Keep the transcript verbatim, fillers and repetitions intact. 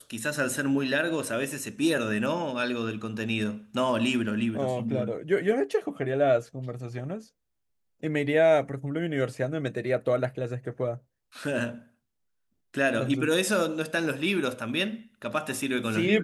quizás al ser muy largos a veces se pierde, ¿no? Algo del contenido. No, libro, libro, Oh, sin duda. claro. Yo, yo de hecho escogería las conversaciones y me iría, por ejemplo, a mi universidad, me metería a todas las clases que pueda. Claro, y pero Entonces, eso no está en los libros también. Capaz te sirve con los sí, libros.